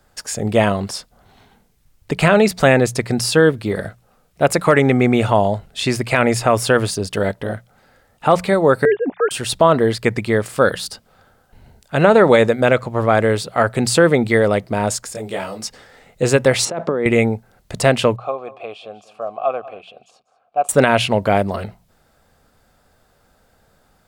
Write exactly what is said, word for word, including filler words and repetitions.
and gowns. The county's plan is to conserve gear. That's according to Mimi Hall. She's the county's health services director. Healthcare workers and first responders get the gear first. Another way that medical providers are conserving gear like masks and gowns is that they're separating potential COVID patients from other patients. That's the national guideline.